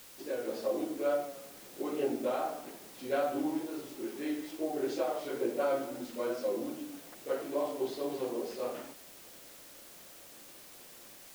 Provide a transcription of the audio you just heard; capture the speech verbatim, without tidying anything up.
O Ministério da Saúde para orientar, tirar dúvidas dos prefeitos, conversar com os secretários municipais de saúde, para que nós possamos avançar